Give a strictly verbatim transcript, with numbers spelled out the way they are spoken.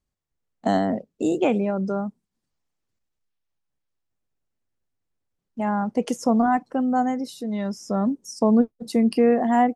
Ee, iyi geliyordu. Ya peki sonu hakkında ne düşünüyorsun? Sonu çünkü her